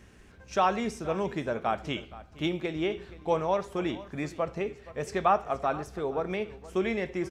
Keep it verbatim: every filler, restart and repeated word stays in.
चालीस रनों की दरकार थी। टीम के लिए कॉनोर सोली क्रीज पर थे। इसके बाद अड़तालीसवें ओवर में सोली ने तीस